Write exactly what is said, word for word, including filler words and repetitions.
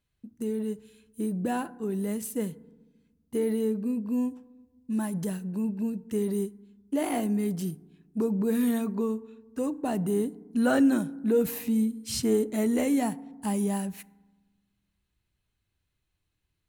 Tèrè igbá ò lẹ́sẹ̀, tèrè egúngún màjà gúngún tèrè lẹ́ẹ̀mejì. Gbogbo ẹranko tó pàdé lọ́nà ló fi ṣe ẹlẹ́yà àyàfi